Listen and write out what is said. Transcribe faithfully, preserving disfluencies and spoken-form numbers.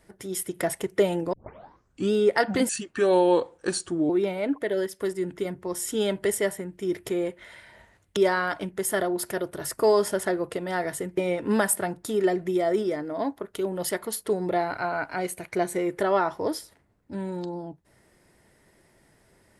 artísticas que tengo. Y al principio estuvo bien, pero después de un tiempo sí empecé a sentir que a empezar a buscar otras cosas, algo que me haga sentir más tranquila el día a día, ¿no? Porque uno se acostumbra a, a esta clase de trabajos. mm,